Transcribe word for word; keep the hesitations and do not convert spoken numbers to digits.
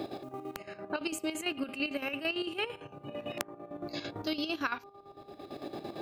अब इसमें से गुठली रह गई है तो ये हाफ